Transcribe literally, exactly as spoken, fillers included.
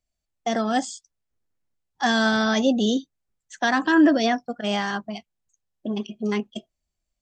Terus eh jadi sekarang kan udah banyak tuh kayak apa ya, penyakit-penyakit